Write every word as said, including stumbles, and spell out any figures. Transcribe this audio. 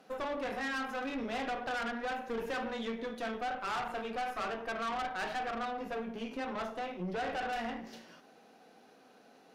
दोस्तों कैसे हैं आप सभी। मैं डॉक्टर आनंद व्यास फिर से अपने यूट्यूब चैनल पर आप सभी का स्वागत कर रहा हूं और आशा कर रहा हूं कि सभी ठीक है, मस्त है, एंजॉय कर रहे हैं।